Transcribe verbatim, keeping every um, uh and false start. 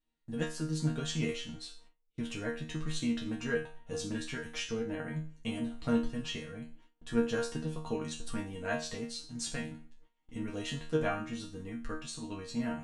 In the midst of these negotiations, he was directed to proceed to Madrid as Minister Extraordinary and Plenipotentiary to adjust the difficulties between the United States and Spain in relation to the boundaries of the new Purchase of Louisiana.